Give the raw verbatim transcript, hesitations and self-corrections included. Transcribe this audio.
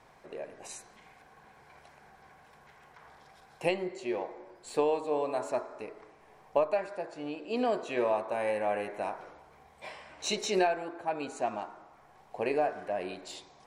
であります。天地を創造なさって私たちに命を与えられた父なる神様、これが第一。